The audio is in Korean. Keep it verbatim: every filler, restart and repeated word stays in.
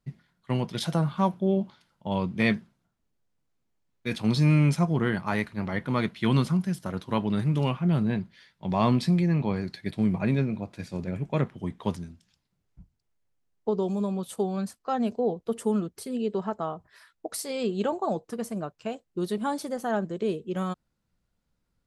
그런 것들을 차단하고 어, 내, 내 정신 사고를 아예 그냥 말끔하게 비워놓은 상태에서 나를 돌아보는 행동을 하면은 어, 마음 챙기는 거에 되게 도움이 많이 되는 것 같아서 내가 효과를 보고 있거든. 어, 너무너무 좋은 습관이고 또 좋은 루틴이기도 하다. 혹시 이런 건 어떻게 생각해? 요즘 현 시대 사람들이 이런